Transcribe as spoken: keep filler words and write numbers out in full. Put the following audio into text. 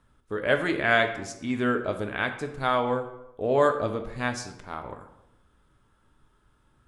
For every act is either of an active power or of a passive power.